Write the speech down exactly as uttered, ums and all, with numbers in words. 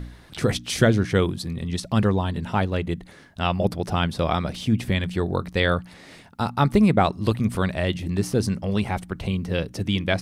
tre- treasure shows and, and just underlined and highlighted uh, multiple times. So I'm a huge fan of your work there. Uh, I'm thinking about looking for an edge, and this doesn't only have to pertain to, to the investment